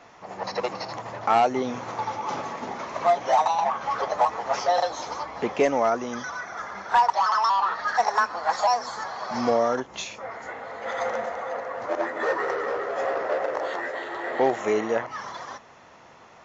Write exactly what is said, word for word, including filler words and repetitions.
Alien. Oi galera, tudo bom com vocês? Pequeno Alien. Oi galera, tudo bom com vocês? Morte. Ovelha.